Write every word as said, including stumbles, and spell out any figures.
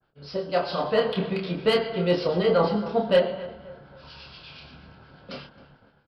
Cette garde champêtre qui pue, qui pète, qui met son nez dans une trompette.